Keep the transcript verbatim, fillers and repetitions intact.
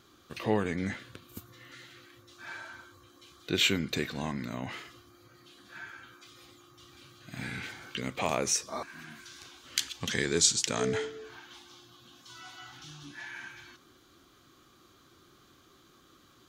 recording. This shouldn't take long though. I'm gonna pause. Okay, this is done.